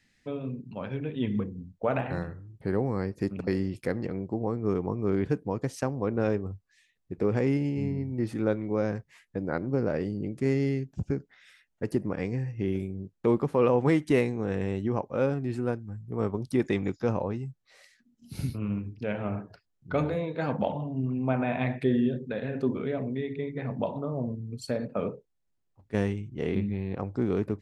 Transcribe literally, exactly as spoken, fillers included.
nó, mọi thứ nó yên bình quá đáng. À, thì đúng rồi, thì Ừ. tùy cảm nhận của mỗi người, mỗi người thích mỗi cách sống mỗi nơi mà. Thì tôi thấy Ừ. New Zealand qua hình ảnh với lại những cái thứ ở trên mạng á, thì tôi có follow mấy trang mà du học ở New Zealand mà, nhưng mà vẫn chưa tìm được cơ hội. Ừ. Dạ hả? Có cái cái học bổng Mana Aki á, để tôi gửi ông cái cái cái học bổng đó ông xem thử. Ok, Ừ. vậy ông cứ gửi tôi